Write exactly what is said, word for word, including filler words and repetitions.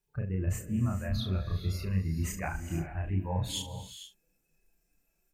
Cadde la stima verso la professione degli scacchi a riposto.